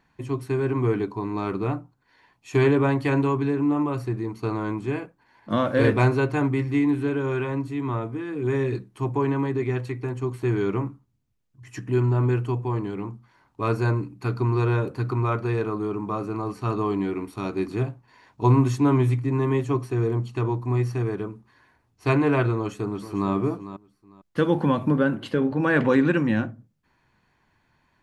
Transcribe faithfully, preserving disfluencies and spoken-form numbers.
Çok severim böyle konulardan. Şöyle ben kendi hobilerimden bahsedeyim sana önce. Aa, Ee, evet. Ben zaten bildiğin üzere öğrenciyim abi ve top oynamayı da gerçekten çok seviyorum. Küçüklüğümden beri top oynuyorum. Bazen takımlara takımlarda yer alıyorum, bazen halı sahada oynuyorum sadece. Onun dışında müzik dinlemeyi çok severim, kitap okumayı severim. Sen nelerden hoşlanırsın abi? Kitap okumak mı? Ben kitap okumaya bayılırım ya.